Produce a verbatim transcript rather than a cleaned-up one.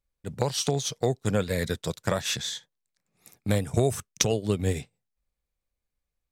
de borstels ook kunnen leiden tot krasjes. Mijn hoofd tolde mee.